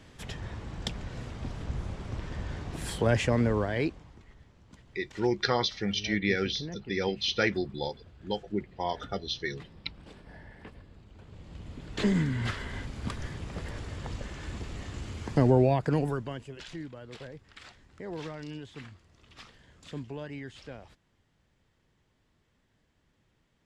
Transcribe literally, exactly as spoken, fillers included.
Flesh on the right. It broadcast from studios at the old stable block, Lockwood Park, Huddersfield. And we're walking over a bunch of it too, by the way. Here we're running into some some bloodier stuff.